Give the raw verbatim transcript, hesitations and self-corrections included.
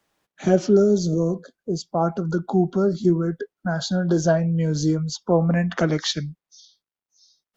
Heffler's work is part of the Cooper Hewitt National Design Museum's permanent collection.